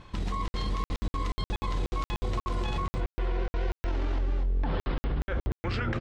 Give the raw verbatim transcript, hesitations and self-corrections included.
Мужик,